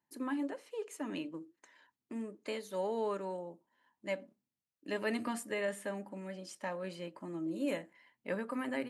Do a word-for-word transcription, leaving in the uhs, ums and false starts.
Uma renda fixa, amigo. Um tesouro, né, levando em consideração como a gente está hoje a economia, eu recomendaria